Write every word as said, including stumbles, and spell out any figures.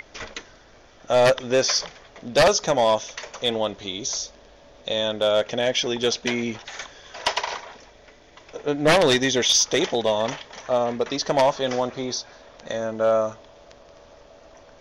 Uh, this does come off in one piece, and uh, can actually just be, normally these are stapled on, um, but these come off in one piece, and uh,